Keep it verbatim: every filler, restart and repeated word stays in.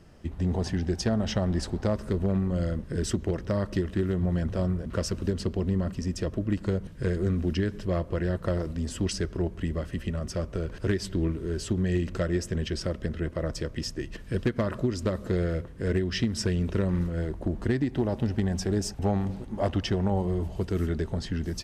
Din Consiliul Județean așa am discutat că vom suporta cheltuielile momentan ca să putem să pornim achiziția publică. În buget va apărea ca din surse proprii va fi finanțată restul sumei care este necesar pentru reparația pistei. Pe parcurs, dacă reușim să intrăm cu creditul, atunci, bineînțeles, vom aduce o nouă hotărâre de Consiliul Județean.